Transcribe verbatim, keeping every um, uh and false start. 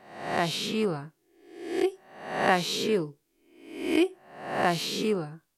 тащила, ты тащил, ты тащила.